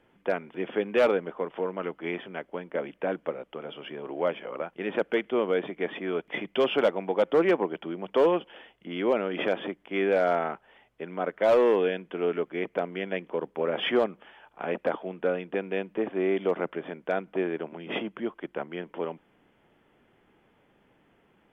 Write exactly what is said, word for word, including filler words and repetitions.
tan defender de mejor forma lo que es una cuenca vital para toda la sociedad uruguaya, ¿verdad? Y en ese aspecto me parece que ha sido exitoso la convocatoria porque estuvimos todos y bueno, y ya se queda enmarcado dentro de lo que es también la incorporación a esta Junta de Intendentes de los representantes de los municipios que también fueron